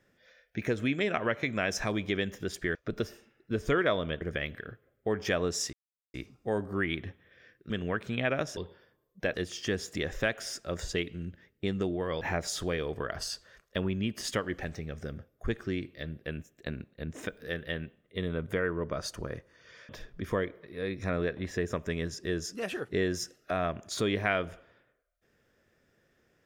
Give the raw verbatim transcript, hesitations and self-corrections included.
because we may not recognize how we give in to the Spirit. But the, the third element of anger or jealousy or greed been working at us, that it's just the effects of Satan in the world have sway over us. And we need to start repenting of them quickly and and and and and, and, and in a very robust way. Before I, I kind of let you say something, is is yeah, sure. is um, so you have